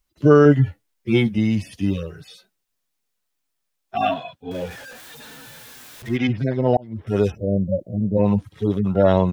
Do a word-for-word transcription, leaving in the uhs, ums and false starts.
Pittsburgh A D Steelers. Oh, boy. A D's not going to want me for this one, but I'm going with Cleveland Browns.